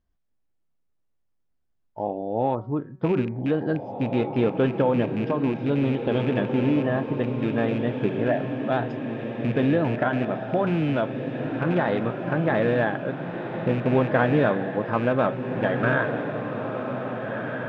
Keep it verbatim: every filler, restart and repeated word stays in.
อ๋อพูดถ้าพูดถึงเรื่องเรื่องเกี่ยวเกี่ยวกับโจรๆเนี่ยผมชอบดูเรื่องนี้แต่มันเป็นหนังซีรีส์นะที่เป็นอยู่ในในฟิกนี่แหละว่ามันเป็นเรื่องของการแบบปล้นแบบครั้งใหญ่ครั้งใหญ่เลยแหละเป็นกระบวนการที่แบบโอ้โหทำแล้วแบบใหญ่มาก